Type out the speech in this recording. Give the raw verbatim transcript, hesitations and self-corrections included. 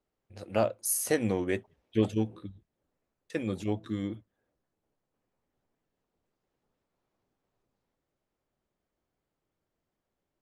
なら線の上、じょ上空線の上空